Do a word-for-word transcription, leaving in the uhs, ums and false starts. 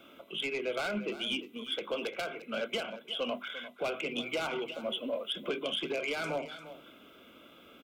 così rilevante di seconde case che noi abbiamo, sono qualche migliaio, insomma, sono, se poi consideriamo